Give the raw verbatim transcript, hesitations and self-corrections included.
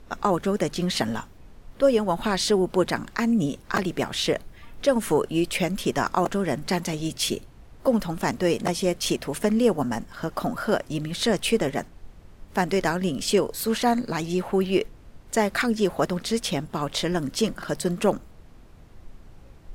澳洲的精神了。多元文化事务部长安妮·阿里表示，政府与全体的澳洲人站在一起，共同反对那些企图分裂我们和恐吓移民社区的人。反对党领袖苏珊·莱伊呼吁，在抗议活动之前保持冷静和尊重。